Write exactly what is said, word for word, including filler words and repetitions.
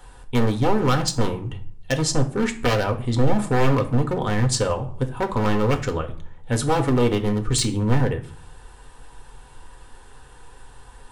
In the year last named, Edison first brought out his new form of nickel-iron cell with alkaline electrolyte, as well related in the preceding narrative.